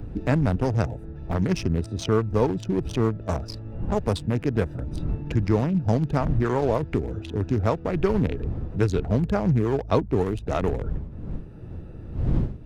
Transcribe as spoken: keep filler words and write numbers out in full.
and mental health. Our mission is to serve those who have served us. Help us make a difference. To join Hometown Hero Outdoors or to help by donating, visit hometown hero outdoors dot org.